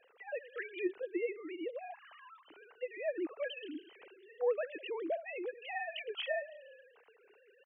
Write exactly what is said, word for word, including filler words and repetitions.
If you have any questions or would like to join me in the action chat,